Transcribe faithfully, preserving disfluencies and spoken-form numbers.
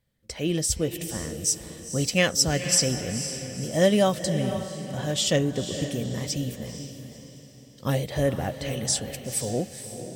Taylor Swift fans waiting outside the stadium in the early afternoon for her show that would begin that evening. I had heard about Taylor Swift before,